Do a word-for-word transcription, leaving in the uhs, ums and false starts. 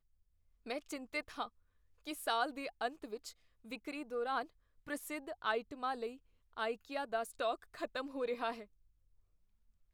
ਮੈਂ ਚਿੰਤਤ ਹਾਂ ਕੀ ਸਾਲ ਦੇ ਅੰਤ ਵਿੱਚ ਵਿਕਰੀ ਦੌਰਾਨ ਪ੍ਰਸਿੱਧ ਆਈਟਮਾਂ ਲਈ ਆਈਕੀਆ ਦਾ ਸਟਾਕ ਖ਼ਤਮ ਹੋ ਰਿਹਾ ਹੈ।